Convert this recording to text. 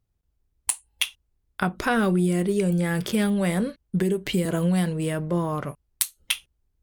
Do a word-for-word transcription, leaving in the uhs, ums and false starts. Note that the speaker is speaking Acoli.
Apar wiye aryo nyaka ki angwen bedo pyera angwen wiye aboro.